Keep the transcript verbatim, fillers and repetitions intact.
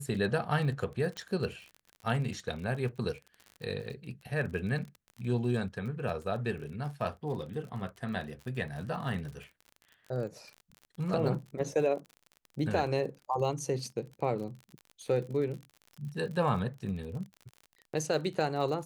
Dolayısıyla da aynı kapıya çıkılır. Aynı işlemler yapılır. Ee, her birinin yolu yöntemi biraz daha birbirinden farklı olabilir ama temel yapı genelde aynıdır. Evet. Bunların, tamam. Mesela bir evet. tane alan seçti. Pardon. Söyle, buyurun. De- devam et, dinliyorum. Mesela bir tane alan